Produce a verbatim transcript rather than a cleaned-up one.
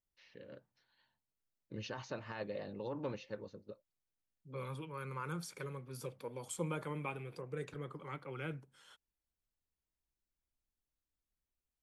مش مش احسن حاجه يعني، الغربه مش حلوه صدق. مظبوط، انا مع نفس كلامك بالظبط والله، خصوصا بقى كمان بعد ما ربنا يكرمك يبقى معاك اولاد.